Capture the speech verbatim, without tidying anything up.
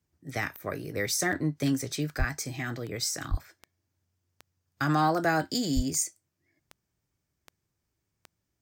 that for you. There's certain things that you've got to handle yourself. I'm all about ease,